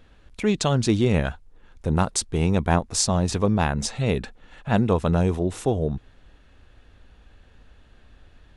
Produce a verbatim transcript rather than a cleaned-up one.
three times a year, the nuts being about the size of a man's head and of an oval form.